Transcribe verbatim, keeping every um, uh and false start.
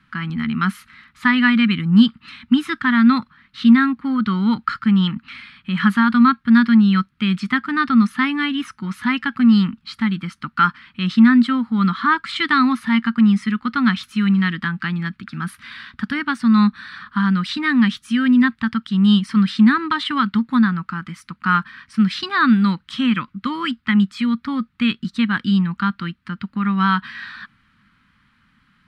回になります。災害レベルに、自らの避難行動を確認、えー、ハザードマップなどによって自宅などの災害リスクを再確認したりですとか、えー、避難情報の把握手段を再確認することが必要になる段階になってきます。例えばそのあの避難が必要になった時に、その避難場所はどこなのかですとか、その避難の経路、どういった道を通っていけばいいのかといったところは